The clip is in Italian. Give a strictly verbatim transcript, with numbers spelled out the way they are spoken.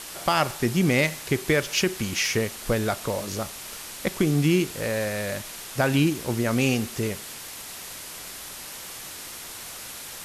parte di me che percepisce quella cosa. E quindi eh, da lì ovviamente